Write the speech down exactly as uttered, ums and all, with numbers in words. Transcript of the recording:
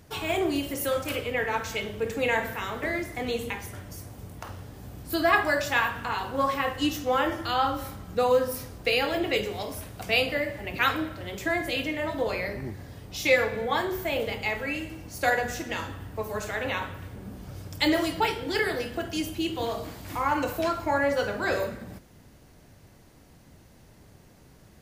Can we facilitate an introduction between our founders and these experts? So that workshop uh, will have each one of those fail individuals, a banker, an accountant, an insurance agent, and a lawyer, share one thing that every startup should know before starting out. And then we quite literally put these people on the four corners of the room